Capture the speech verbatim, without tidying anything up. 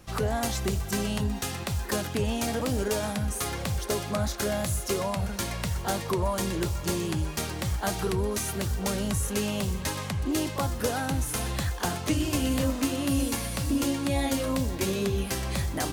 Каждый день, как первый раз, чтоб наш костер огонь любви, от грустных мыслей не погас. А ты люби, меня люби, нам